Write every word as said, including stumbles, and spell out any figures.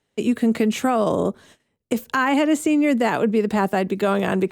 that you can control. If I had a senior, that would be the path I'd be going on, because